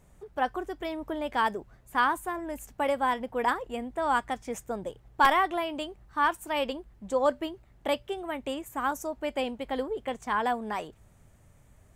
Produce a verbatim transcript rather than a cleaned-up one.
ప్రకృతి ప్రేమికుల్నే కాదు సాహసాలను ఇష్టపడే వారిని కూడా ఎంతో ఆకర్షిస్తుంది. Paragliding, horse riding, zorbing, trekking వంటి సాహసోపేత ఎంపికలు ఇక్కడ చాలా ఉన్నాయి.